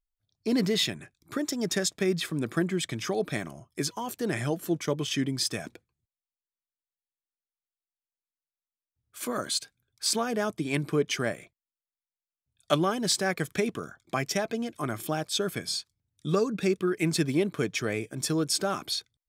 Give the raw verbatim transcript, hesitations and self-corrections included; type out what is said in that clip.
In addition, printing a test page from the printer's control panel is often a helpful troubleshooting step. First, slide out the input tray. Align a stack of paper by tapping it on a flat surface. Load paper into the input tray until it stops.